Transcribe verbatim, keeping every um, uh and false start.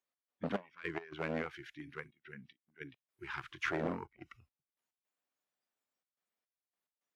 In twenty-five years, when you're fifteen, twenty, twenty, twenty, we have to train our people.